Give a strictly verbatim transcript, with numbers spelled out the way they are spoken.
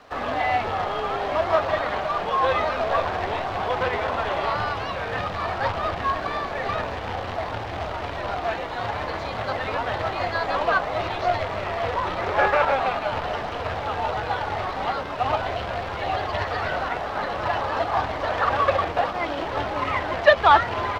ちょっと